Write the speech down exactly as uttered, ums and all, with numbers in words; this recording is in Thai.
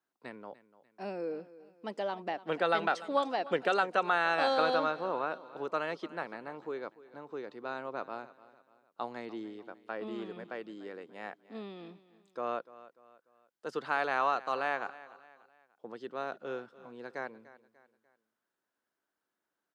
แนนโนเออมันกำลังแบบมันกำลังแบบช่วงแบบเหมือนกำลังจะมากำลังจะมาเขาบอกว่าโอ้โหตอนนั้นก็คิดหนักนะนั่งคุยกับนั่งคุยกับที่บ้านว่าแบบว่าเอาไงดีแบบไปดีหรือไม่ไปดีอะไรเงี้ยก็แต่สุดท้ายแล้วอ่ะตอนแรกอ่ะผมก็คิดว่าเออเอางี้แล้วกัน